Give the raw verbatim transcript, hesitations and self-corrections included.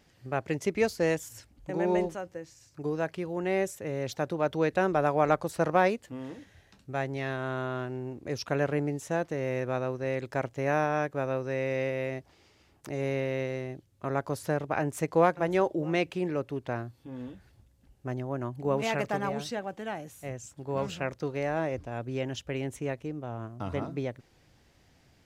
Ba, printzipioz ez. Hemen bentsatez. Gu dakigunez, e, estatu batuetan badago alako zerbait, mm-hmm. baina Euskal Herrin bintzat e, badaude elkarteak, badaude e, alako zerbait antzekoak, baina umekin lotuta. Mm-hmm. Baina, bueno, gu hau sartu geha. Eta nagusiak batera ez? Ez, gu hau sartu geha eta bien esperientziakin, ba, biak.